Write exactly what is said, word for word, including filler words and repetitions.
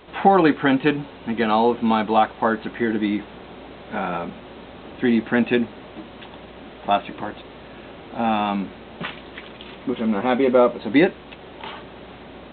poorly printed. Again, all of my black parts appear to be uh, three D printed plastic parts, um, which I'm not happy about, but so be it.